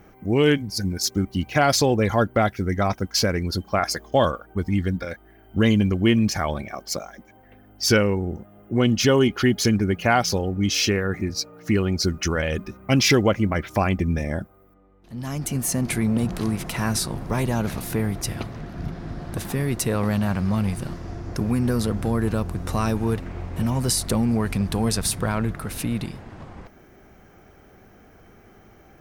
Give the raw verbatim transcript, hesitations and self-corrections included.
woods and the spooky castle, they hark back to the Gothic settings of classic horror, with even the rain and the winds howling outside. So when Joey creeps into the castle, we share his feelings of dread, unsure what he might find in there. A nineteenth century make-believe castle right out of a fairy tale. The fairy tale ran out of money, though. The windows are boarded up with plywood, and all the stonework and doors have sprouted graffiti.